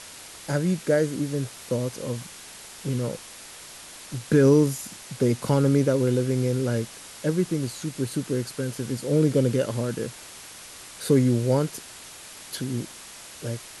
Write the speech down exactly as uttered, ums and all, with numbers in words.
have you guys even thought of, you know, bills, the economy that we're living in? Like, everything is super, super expensive. It's only gonna get harder. So you want to, like,